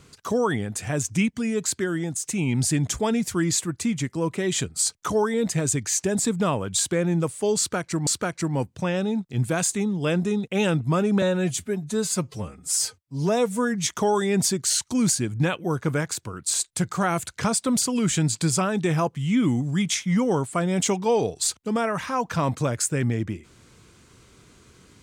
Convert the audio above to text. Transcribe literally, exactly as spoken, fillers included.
Corient has deeply experienced teams in twenty-three strategic locations. Corient has extensive knowledge spanning the full spectrum spectrum of planning, investing, lending, and money management disciplines. Leverage Corient's exclusive network of experts to craft custom solutions designed to help you reach your financial goals, no matter how complex they may be.